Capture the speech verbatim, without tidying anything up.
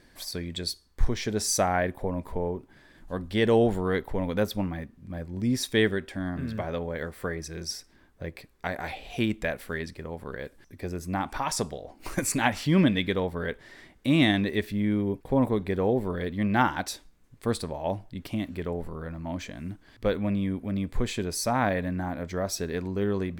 So you just push it aside, quote unquote, or get over it, quote unquote. That's one of my, my least favorite terms, mm. by the way, or phrases. Like, I, I hate that phrase, get over it, because it's not possible. It's not human to get over it. And if you, quote unquote, get over it, you're not. First of all, you can't get over an emotion. But when you when you push it aside and not address it, it literally